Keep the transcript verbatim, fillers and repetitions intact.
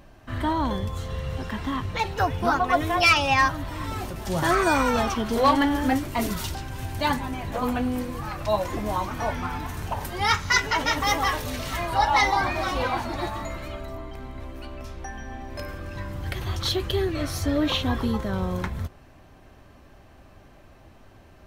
ก็กระทะไม่ตกหัวมันใหญ่แล้วต้องลงเลยเธอดูว่ามันมันอันจ้าตรงมันออกหัวมันออกมาก็ตลกเลย Look at that chicken, it's so chubby though.